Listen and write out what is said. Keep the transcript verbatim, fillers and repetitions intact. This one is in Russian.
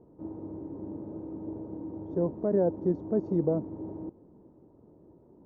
Все в порядке, спасибо.